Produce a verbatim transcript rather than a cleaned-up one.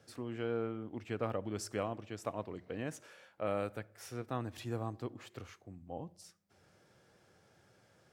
že určitě ta hra bude skvělá, protože stála tolik peněz, tak se zeptám, nepřijde vám to už trošku moc?